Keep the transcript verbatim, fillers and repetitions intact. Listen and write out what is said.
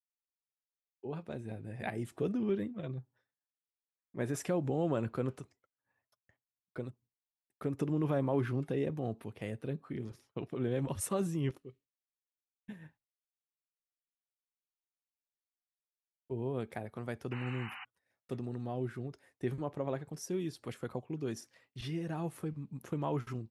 Ô, rapaziada, aí ficou duro, hein, mano. Mas esse que é o bom, mano. Quando, tu- quando, quando todo mundo vai mal junto, aí é bom, pô, que aí é tranquilo. O problema é mal sozinho, pô. Pô, cara, quando vai todo mundo, todo mundo mal junto. Teve uma prova lá que aconteceu isso, pô, acho que foi cálculo dois. Geral foi, foi mal junto.